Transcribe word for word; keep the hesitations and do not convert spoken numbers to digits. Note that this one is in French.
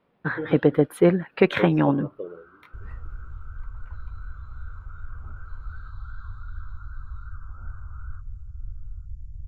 répétait-il, que craignons-nous?